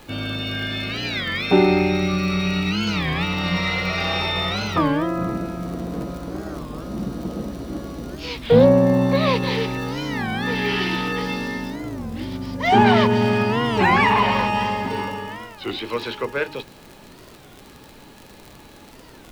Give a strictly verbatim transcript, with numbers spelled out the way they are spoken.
Se si fosse scoperto...